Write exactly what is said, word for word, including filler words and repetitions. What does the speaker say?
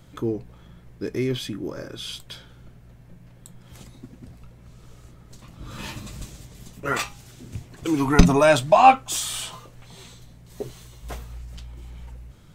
Cool. The A F C West. All right. Let me go grab the last box.